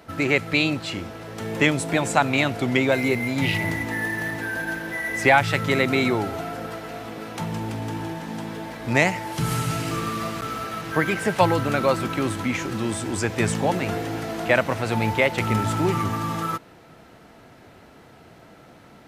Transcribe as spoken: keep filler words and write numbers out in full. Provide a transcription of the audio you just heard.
de repente, tem uns pensamentos meio alienígenas. Você acha que ele é meio... né? Por que que você falou do negócio do que os bichos, dos os E Tês comem? Que era pra fazer uma enquete aqui no estúdio?